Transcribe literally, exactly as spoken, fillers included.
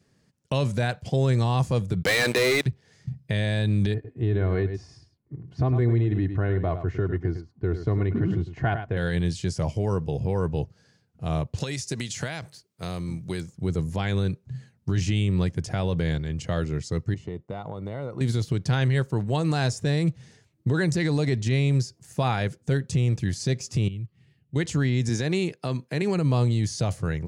of that pulling off of the Band-Aid. And, you know, it's something we need to be praying about for sure, because there's so many Christians trapped there, and it's just a horrible, horrible uh, place to be trapped um, with, with a violent regime like the Taliban in charge there. So appreciate that one there. That leaves us with time here for one last thing. We're going to take a look at James five, thirteen through sixteen, which reads, is any um, anyone among you suffering?